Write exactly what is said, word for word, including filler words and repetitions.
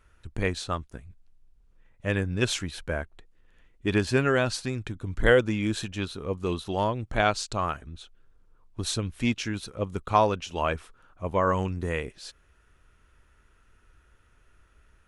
to pay something. And in this respect, it is interesting to compare the usages of those long past times with some features of the college life of our own days.